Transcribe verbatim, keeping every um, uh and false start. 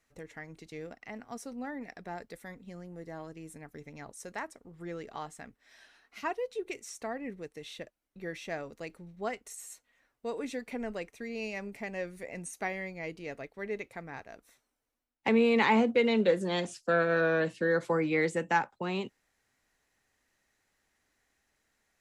they're trying to do, and also learn about different healing modalities and everything else. So that's really awesome. How did you get started with this sh- your show? Like, what's what was your kind of like three a.m. kind of inspiring idea? Like, where did it come out of? I mean, I had been in business for three or four years at that point.